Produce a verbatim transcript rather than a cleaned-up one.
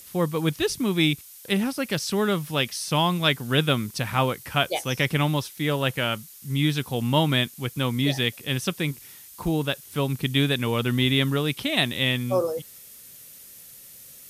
before, but with this movie, it has like a sort of like song-like rhythm to how it cuts. Yes. Like I can almost feel like a musical moment with no music, yeah. and it's something cool that film could do that no other medium really can. And totally.